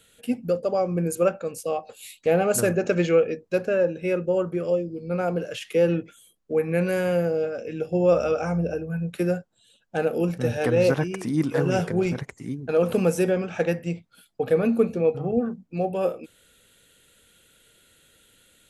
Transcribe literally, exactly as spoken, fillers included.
اكيد ده طبعا بالنسبه لك كان صعب. يعني انا مثلا نعم. الداتا فيجوال، الداتا اللي هي الباور بي اي، وان انا اعمل اشكال، وان انا اللي هو أبقى اعمل الوان وكده، انا قلت مم. كان بالنسبة لك هلاقي تقيل يا قوي، كان بالنسبة لهوي. لك تقيل. انا قلت هم ازاي بيعملوا الحاجات دي. وكمان كنت اه. مبهور مب...